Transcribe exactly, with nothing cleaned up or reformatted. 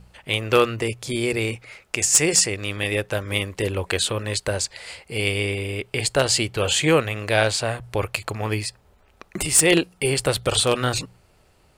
en donde quiere que cesen inmediatamente lo que son estas eh, esta situación en Gaza, porque como dice, dice él, estas personas